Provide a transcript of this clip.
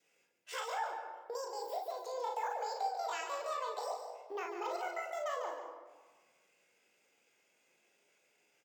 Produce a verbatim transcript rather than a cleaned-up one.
Hello మీ busy schedule తో meeting కి రాగలిగామండి. నమ్మలేకపోతున్నాను.